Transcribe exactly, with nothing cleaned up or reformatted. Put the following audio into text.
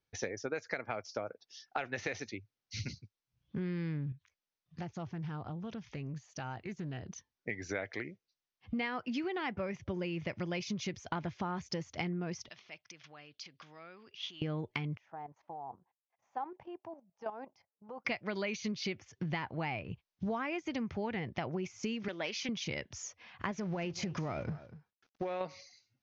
say. So that's kind of how it started, out of necessity. mm, that's often how a lot of things start, isn't it? Exactly. Now, you and I both believe that relationships are the fastest and most effective way to grow, heal, and transform. Some people don't look at relationships that way. Why is it important that we see relationships as a way to grow? Well,